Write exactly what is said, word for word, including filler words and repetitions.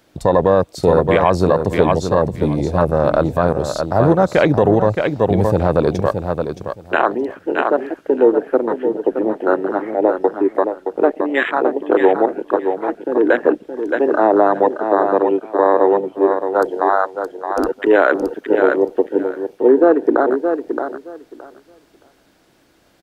طلبات بعزل الطفل المصاب بهذا الفيروس، هل هناك أي ضرورة لمثل هذا الإجراء؟ نعم، هي حقيقة حتى لو ذكرنا في مقدمتنا أنها حالات بسيطة، ولكن هي حالة متعبة ومرهقة حتى للأهل من الآلام والتعذر والإصرار ونزول العلاج العام والإقياء المتكرر والطفل، ولذلك الآن